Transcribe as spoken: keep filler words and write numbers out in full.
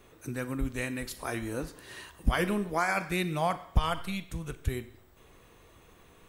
and they're going to be there next five years. Why don't, why are they not party to the trade?